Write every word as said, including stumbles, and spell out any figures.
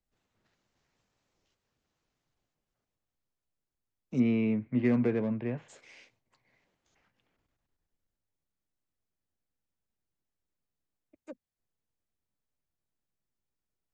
¿Y, y qué nombre te pondrías?